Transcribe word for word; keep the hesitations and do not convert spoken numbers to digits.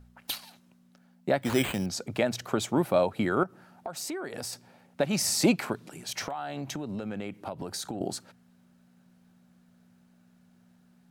The accusations against Chris Rufo here are serious, that he secretly is trying to eliminate public schools.